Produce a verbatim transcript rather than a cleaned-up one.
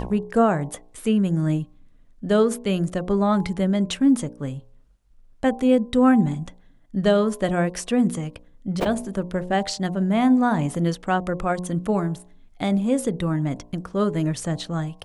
regards, seemingly, those things that belong to them intrinsically. But the adornment, those that are extrinsic, just as the perfection of a man lies in his proper parts and forms, and his adornment and clothing are such like.